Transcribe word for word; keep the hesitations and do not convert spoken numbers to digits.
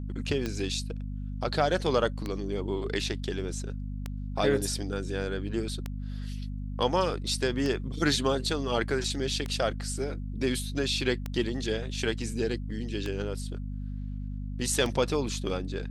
ülkemizde işte hakaret olarak kullanılıyor bu eşek kelimesi. Hayvan Evet. isminden ziyade biliyorsun. Ama işte bir Barış Manço'nun Arkadaşım Eşek şarkısı bir de üstüne Shrek gelince, Shrek izleyerek büyüyünce jenerasyon. Bir sempati oluştu bence.